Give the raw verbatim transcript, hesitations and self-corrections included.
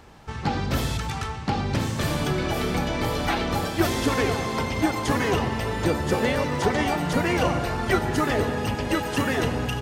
육천이요 육천이요 육천이요 육천이요 육천이요 육천이요 육천이요